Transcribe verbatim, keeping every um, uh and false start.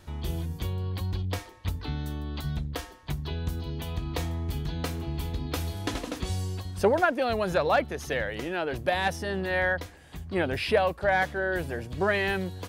So we're not the only ones that like this area. You know, there's bass in there, you know, there's shell crackers, there's brim,